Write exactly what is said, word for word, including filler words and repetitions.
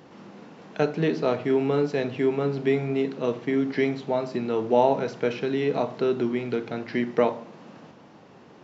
athletes are humans and humans beings need A few drinks once in A while especially after doing the country proud